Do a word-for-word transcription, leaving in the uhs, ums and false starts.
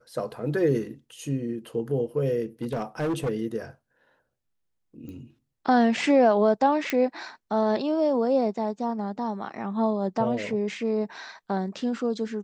小团队去徒步会比较安全一点。嗯嗯，是我当时，呃，因为我也在加拿大嘛，然后我当哦，时是，嗯、听说就是